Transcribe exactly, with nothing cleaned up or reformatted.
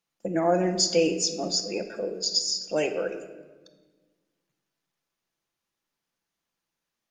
The northern states mostly opposed slavery.